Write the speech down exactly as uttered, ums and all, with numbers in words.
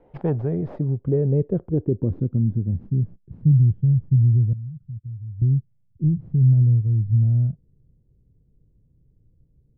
qui fait dire, s'il vous plaît, n'interprétez pas ça comme du racisme. C'est des faits, c'est des événements qui sont arrivés et c'est malheureusement